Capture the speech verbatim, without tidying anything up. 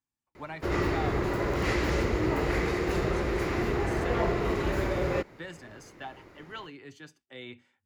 When I think about business, that it really is just a